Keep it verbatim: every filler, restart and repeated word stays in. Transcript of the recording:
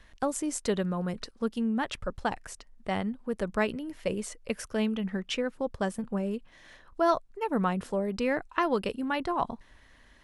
Elsie stood a moment, looking much perplexed, then, with a brightening face, exclaimed in her cheerful, pleasant way, "Well, never mind, Flora dear, I will get you my doll."